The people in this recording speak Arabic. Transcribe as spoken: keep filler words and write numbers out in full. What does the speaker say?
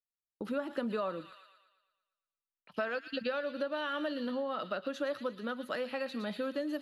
وفي واحد كان بيعرج. فالراجل اللي بيعرج ده بقى عمل إن هو بقى كل شوية يخبط دماغه في أي حاجة عشان مناخيره تنزف.